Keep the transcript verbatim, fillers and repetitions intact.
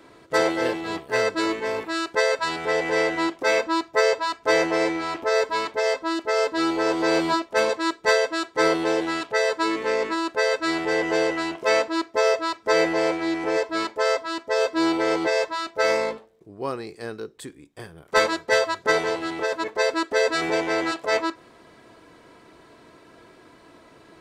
One E and a two E and a.